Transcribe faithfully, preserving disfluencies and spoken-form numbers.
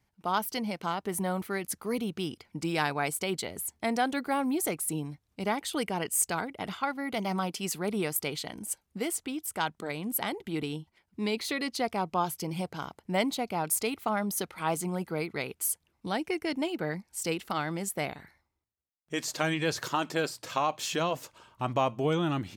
Boston hip-hop is known for its gritty beat, D I Y stages, and underground music scene. It actually got its start at Harvard and M I T's radio stations. This beat's got brains and beauty. Make sure to check out Boston hip-hop, then check out State Farm's surprisingly great rates. Like a good neighbor, State Farm is there. It's Tiny Desk Contest Top Shelf. I'm Bob Boylan. I'm